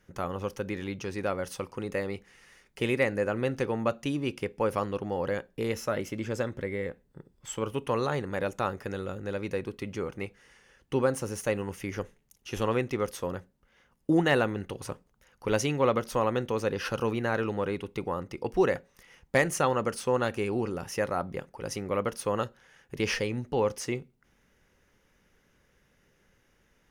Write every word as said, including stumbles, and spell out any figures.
una sorta di religiosità verso alcuni temi che li rende talmente combattivi che poi fanno rumore. E sai, si dice sempre che, soprattutto online, ma in realtà anche nel, nella vita di tutti i giorni, tu pensa se stai in un ufficio, ci sono venti persone, una è lamentosa, quella singola persona lamentosa riesce a rovinare l'umore di tutti quanti. Oppure pensa a una persona che urla, si arrabbia, quella singola persona riesce a imporsi